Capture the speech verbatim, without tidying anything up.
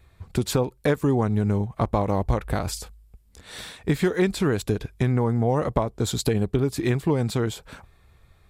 to tell everyone you know about our podcast. If you're interested in knowing more about the sustainability influencers